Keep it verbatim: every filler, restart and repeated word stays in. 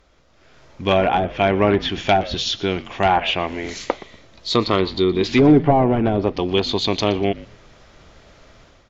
But I, if I run it too fast, it's just gonna crash on me. Sometimes do this. The only problem right now is that the whistle sometimes won't.